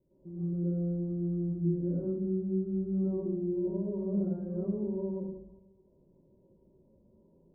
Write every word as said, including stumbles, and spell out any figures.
بأن الله يرى